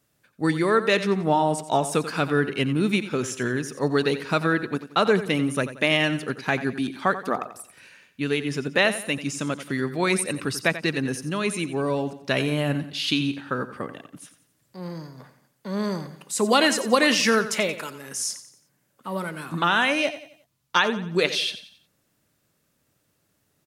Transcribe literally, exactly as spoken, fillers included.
Were your bedroom walls also covered in movie posters, or were they covered with other things like bands or Tiger Beat heartthrobs? You ladies are the best. Thank you so much for your voice and perspective in this noisy world. Diane, she, her pronouns. Mm, mm. So what is what is your take on this? I want to know. My, I wish